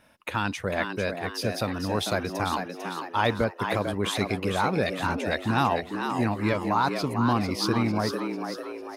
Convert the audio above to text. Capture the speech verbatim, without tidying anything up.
contract, contract that sits on the north side of town. Of town. I bet the Cubs wish they could get out of that contract now. You know, you have lots of money sitting right